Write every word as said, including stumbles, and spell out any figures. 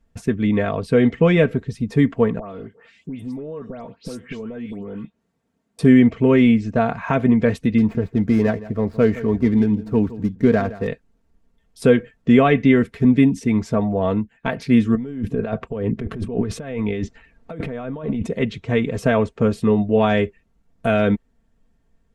massively now. So employee advocacy two point oh is more about social enablement to employees that have an invested interest in being active on social and giving them the tools to be good at it. So the idea of convincing someone actually is removed at that point, because what we're saying is, okay, I might need to educate a salesperson on why um,